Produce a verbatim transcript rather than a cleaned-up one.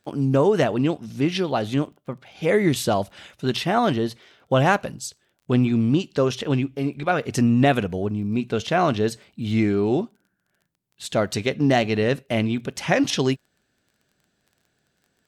don't know that, when you don't visualize, you don't prepare yourself for the challenges, what happens? When you meet those, when you, and by the way, it's inevitable, when you meet those challenges, you start to get negative and you potentially